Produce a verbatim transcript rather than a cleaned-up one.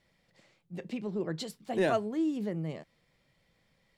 The people who are just, they yeah. believe in this.